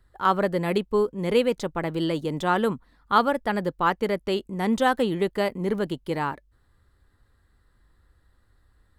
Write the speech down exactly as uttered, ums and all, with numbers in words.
அவரது நடிப்பு நிறைவேற்றப்படவில்லை என்றாலும், அவர் தனது பாத்திரத்தை நன்றாக இழுக்க நிர்வகிக்கிறார்.